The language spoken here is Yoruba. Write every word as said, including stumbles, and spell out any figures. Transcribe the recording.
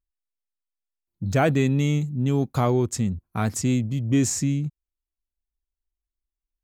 Jáde ní New Carrollton àti gbígbé sí